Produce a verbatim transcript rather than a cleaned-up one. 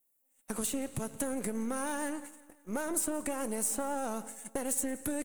하고 싶었던 그 말 마음속 안에서 나를 슬프게